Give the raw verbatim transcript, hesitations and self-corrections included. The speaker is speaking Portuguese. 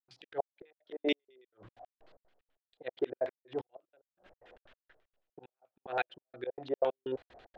Tem aquele tem aquele de roda, né? O Mahatma Gandhi é um